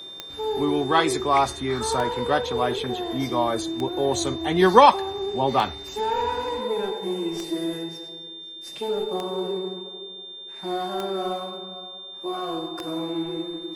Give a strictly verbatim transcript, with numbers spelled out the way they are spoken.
We will raise a glass to you and say congratulations, you guys were awesome and you rock. Well done. Welcome.